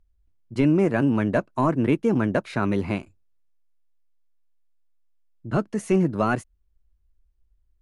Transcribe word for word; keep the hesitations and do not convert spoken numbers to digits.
जिनमें रंग मंडप और नृत्य मंडप शामिल हैं। भक्त सिंह द्वार